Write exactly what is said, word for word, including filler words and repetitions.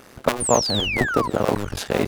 canvas en het boek dat we daarover geschreven